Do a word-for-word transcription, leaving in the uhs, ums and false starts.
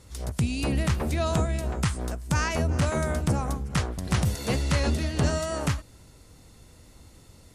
Feel it furious, the fire burns on. Let there be love.